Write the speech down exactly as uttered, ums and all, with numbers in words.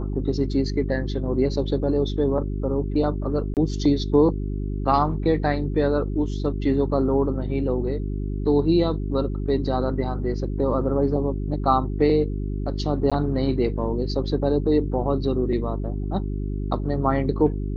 आपको किसी चीज की टेंशन हो रही है, सबसे पहले उस पर वर्क करो कि आप अगर उस चीज को काम के टाइम पे अगर उस सब चीजों का लोड नहीं लोगे तो ही आप वर्क पे ज्यादा ध्यान दे सकते हो, अदरवाइज आप अपने काम पे अच्छा ध्यान नहीं दे पाओगे। सबसे पहले तो ये बहुत जरूरी बात है ना, अपने माइंड को